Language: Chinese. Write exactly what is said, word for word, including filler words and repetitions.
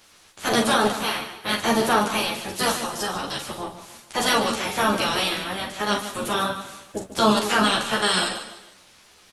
他的状态，啊，他的状态也是最好最好的时候。他在舞台上表演，而且他的服装都能看到他的